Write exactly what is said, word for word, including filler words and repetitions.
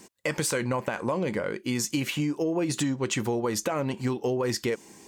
episode not that long ago is if you always do what you've always done, you'll always get